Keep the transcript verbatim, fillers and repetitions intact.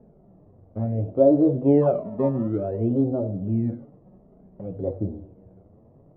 When the prices go up, then we are really not due an blessing.